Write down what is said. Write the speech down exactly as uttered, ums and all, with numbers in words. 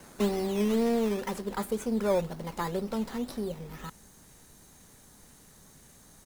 อืมอาจจะเป็นออฟฟิศซินโดรมกับบรรณาการเริ่มต้นข้างเคียงนะคะ